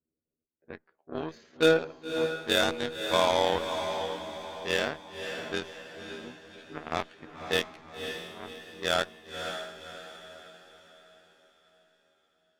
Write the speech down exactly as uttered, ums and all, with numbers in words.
Der große, moderne Bau, der des Münchner Architekten Hans Jacob